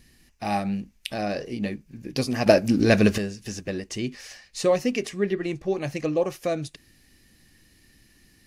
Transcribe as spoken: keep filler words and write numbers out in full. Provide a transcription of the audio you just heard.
um, uh, you know, it doesn't have that level of vis visibility. So I think it's really, really important. I think a lot of firms